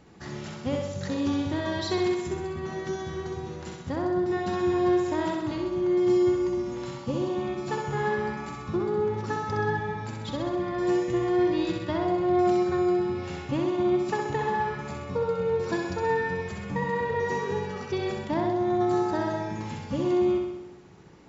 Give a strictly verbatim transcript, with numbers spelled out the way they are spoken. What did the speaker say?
Esprit de Jésus, donne le salut, Éteins-toi, ouvre-toi, je te libère. Éteins-toi, ouvre-toi, à l'amour du Père. Et